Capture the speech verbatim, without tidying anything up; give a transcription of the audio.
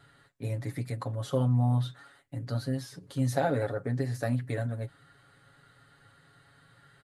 identifiquen cómo somos. Entonces, quién sabe, de repente se están inspirando en